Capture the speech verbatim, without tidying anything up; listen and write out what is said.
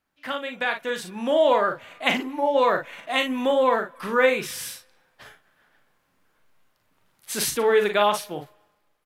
coming back. There's more and more and more grace. It's the story of the gospel.